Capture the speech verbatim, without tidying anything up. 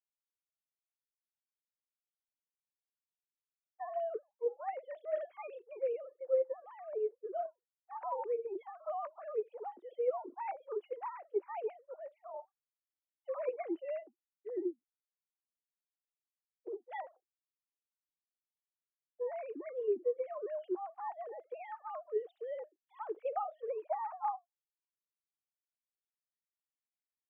我也是说的太理解的游戏规则蛮有意思的，然后我会经常和朋友一起玩，就是用白球去打其他颜色的球，就会感觉嗯不是。对，那你最近有没有什么发展的新爱好，或者是长期保持的一些爱好？